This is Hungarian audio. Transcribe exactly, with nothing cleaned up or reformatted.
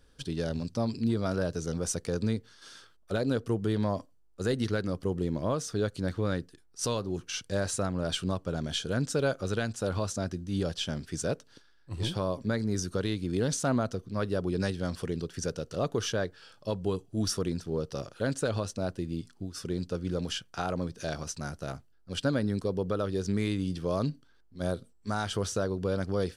Most így elmondtam, nyilván lehet ezen veszekedni. A legnagyobb probléma, az egyik legnagyobb probléma az, hogy akinek van egy szaladós elszámolású napelemes rendszere, az rendszer használati díjat sem fizet, uh-huh. és ha megnézzük a régi villanyszámlát, akkor nagyjából ugye negyven forintot fizetett a lakosság, abból húsz forint volt a rendszer használati díj, húsz forint a villamos áram, amit elhasználtál. Most nem menjünk abba bele, hogy ez miért így van, mert más országokban ennek van egy